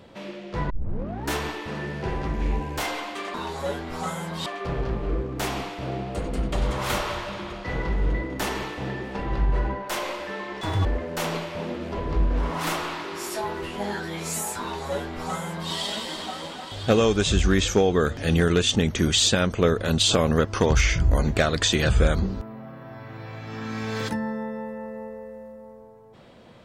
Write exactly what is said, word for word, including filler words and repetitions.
Hello, this is Rhys Fulber, and you're listening to Sampler and Sans Reproche on Galaxy F M.